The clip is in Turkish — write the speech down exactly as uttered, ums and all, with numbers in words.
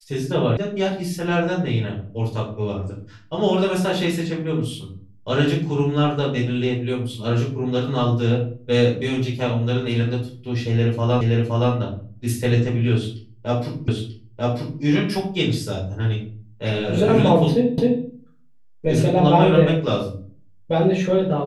Sesi de var. Diğer hisselerden de yine ortaklığı vardı. Ama orada mesela şey seçebiliyor musun? Aracı kurumlar da belirleyebiliyor musun? Aracı kurumların aldığı ve bir önceki ay onların elinde tuttuğu şeyleri falan şeyleri falan da listeletebiliyorsun. Ya, pu- ya pu- ürün çok geniş zaten. Hani e, Güzel ürünü kul- mantık. ürünü Mesela kullanmayı ben de öğrenmek lazım. ben de şöyle